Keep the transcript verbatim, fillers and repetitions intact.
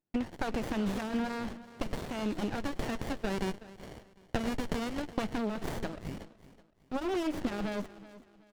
focus on genre, fiction, and other types of writing, and we begin with a love story. Romance novels